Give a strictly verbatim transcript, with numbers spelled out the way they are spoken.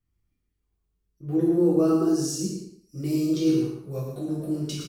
Bulubu obw'amazzi n'enjeru waggulu ku ntikko.